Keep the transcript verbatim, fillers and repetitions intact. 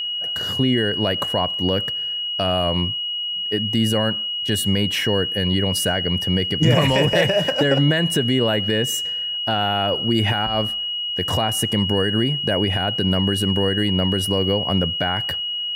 clear, like cropped look. Um, it, these aren't just made short and you don't sag them to make it normal. Yeah. They're meant to be like this. Uh, we have the classic embroidery that we had, the numbers embroidery, numbers logo on the back